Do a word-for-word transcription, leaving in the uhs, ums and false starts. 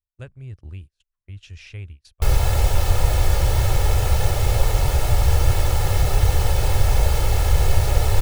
Let me at least reach a shady spot.